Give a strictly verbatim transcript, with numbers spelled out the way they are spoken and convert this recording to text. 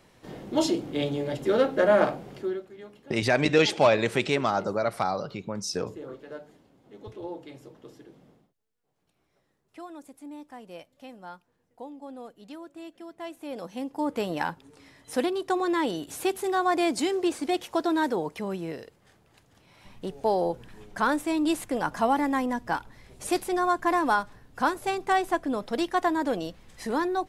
Ele já me deu spoiler, ele foi queimado. Agora fala o que aconteceu.